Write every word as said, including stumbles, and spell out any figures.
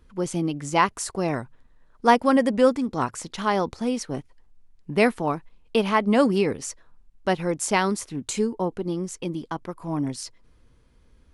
was an exact square, like one of the building blocks a child plays with. Therefore, it had no ears, but heard sounds through two openings in the upper corners.